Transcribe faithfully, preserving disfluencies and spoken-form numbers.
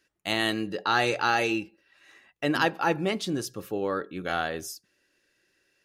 And I, I, and I've, I've mentioned this before, you guys.